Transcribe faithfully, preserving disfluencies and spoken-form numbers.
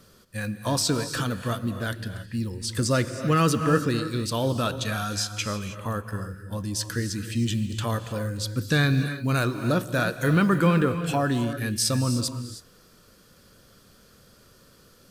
And also it kind of brought me back to the Beatles. Because like when I was at Berkeley, it was all about jazz, Charlie Parker, all these crazy fusion guitar players. But then when I left that, I remember going to a party and someone was